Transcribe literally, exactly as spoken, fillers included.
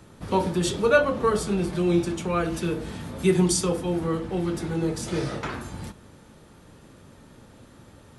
talking to whatever person is doing to try to get himself over over to the next thing.